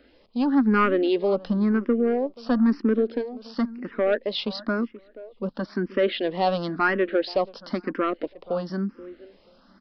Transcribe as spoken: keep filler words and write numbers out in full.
"You have not an evil opinion of the world?" said Miss Middleton, sick at heart as she spoke, with the sensation of having invited herself to take a drop of poison.